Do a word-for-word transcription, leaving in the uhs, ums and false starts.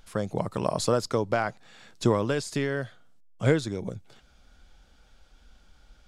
Frank Walker Law. So let's go back to our list here. Oh, here's a good one.